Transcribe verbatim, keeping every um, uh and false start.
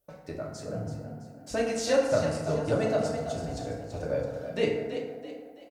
ってたんですよね。採血し合ってたんですけど、やめたんですよ、途中で戦いを。で、